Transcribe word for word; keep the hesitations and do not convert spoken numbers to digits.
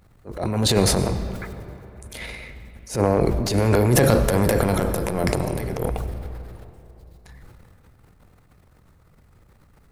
あのもちろんそのその自分が産みたかった産みたくなかったってのあると思うんだけど、